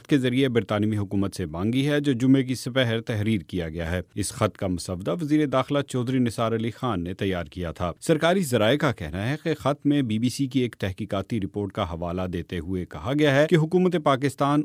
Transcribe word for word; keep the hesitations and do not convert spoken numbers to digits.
के जरिए बरतानवी हुकूमत से मांगी है, जो जुमे की सुपहर तहरीर किया गया है। इस खत का मसवदा वजीर दाखिला चौधरी निसार अली खान ने तैयार किया था। सरकारी जराये का कहना है कि खत में बीबीसी की एक तहकीकाती रिपोर्ट का हवाला देते हुए कहा गया है कि हुकूमत पाकिस्तान